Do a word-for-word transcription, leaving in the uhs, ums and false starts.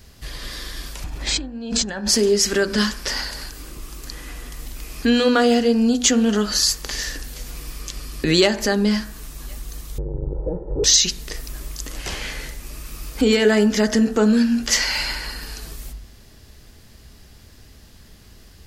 Și nici n-am să ies vreodată. Nu mai are niciun rost. Viața mea sfârșit. El a intrat în pământ